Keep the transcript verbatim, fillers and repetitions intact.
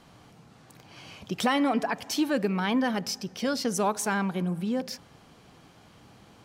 Die kleine und aktive Gemeinde hat die Kirche sorgsam renoviert